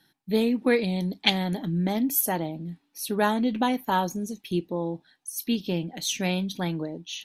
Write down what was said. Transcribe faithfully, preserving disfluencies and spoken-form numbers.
They were in an immense setting, surrounded by thousands of people speaking a strange language.